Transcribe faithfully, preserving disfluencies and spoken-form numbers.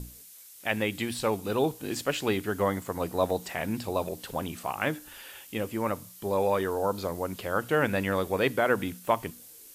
and they do so little, especially if you're going from like level ten to level twenty-five. You know, if you want to blow all your orbs on one character, and then you're like, well, they better be fucking